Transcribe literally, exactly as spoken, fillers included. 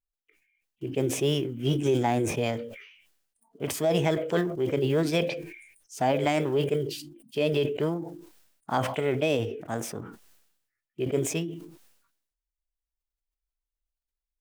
You can see weekly lines here. It's very helpful. We can use it. Sideline, we can ch- change it to after a day also. You can see